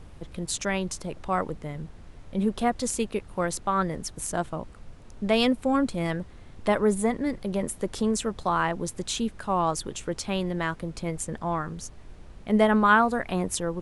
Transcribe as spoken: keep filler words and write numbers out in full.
but constrained to take part with them, and who kept a secret correspondence with Suffolk. They informed him that resentment against the king's reply was the chief cause which retained the malcontents in arms, and that a milder answer would